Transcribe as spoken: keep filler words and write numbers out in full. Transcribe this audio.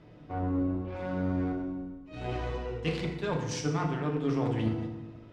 Décrypteur du chemin de l'homme d'aujourd'hui.